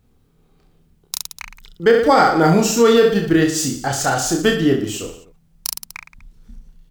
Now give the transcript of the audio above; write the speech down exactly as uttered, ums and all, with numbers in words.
Bepɔ a n'ahosuo yɛ bibire si asase badua bi so.